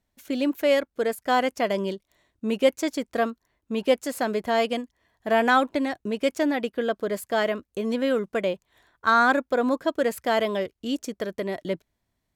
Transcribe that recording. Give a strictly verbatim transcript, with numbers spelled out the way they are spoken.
Filmfare പുരസ്കാരച്ചടങ്ങിൽ മികച്ച ചിത്രം, മികച്ച സംവിധായകൻ, റണൗട്ടിന് മികച്ച നടിക്കുള്ള പുരസ്കാരം എന്നിവയുൾപ്പെടെ ആറ് പ്രമുഖ പുരസ്കാരങ്ങൾ ഈ ചിത്രത്തിന് ലഭിച്ചു.